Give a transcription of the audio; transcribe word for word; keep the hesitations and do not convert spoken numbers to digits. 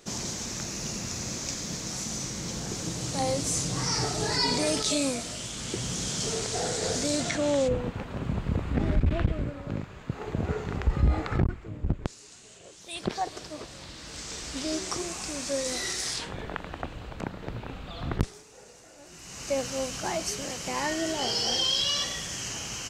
देखें, देखो, देखो तो, देखो तो जरा, देखो गाइस में क्या मिला है।